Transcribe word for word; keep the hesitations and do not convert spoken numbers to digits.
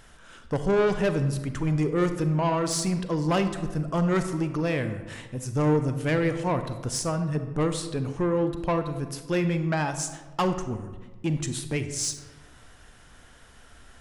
The whole heavens between the earth and Mars seemed alight with an unearthly glare, as though the very heart of the sun had burst and hurled part of its flaming mass outward into space.